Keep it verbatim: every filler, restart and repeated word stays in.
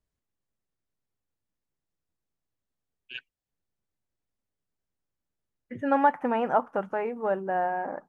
تحس ان هم اجتماعيين اكتر طيب ولا؟